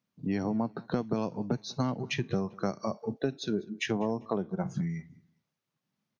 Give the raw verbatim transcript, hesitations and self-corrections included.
Jeho matka byla obecná učitelka a otec vyučoval kaligrafii.